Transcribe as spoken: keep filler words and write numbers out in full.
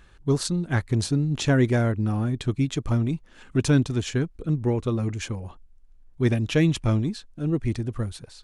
Wilson, Atkinson, Cherrygard and I took each a pony, returned to the ship and brought a load ashore. We then changed ponies and repeated the process.